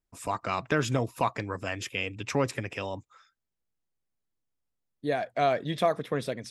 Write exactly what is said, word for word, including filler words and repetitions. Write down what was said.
fuck up. There's no fucking revenge game. Detroit's going to kill him. Yeah, uh, you talk for twenty seconds.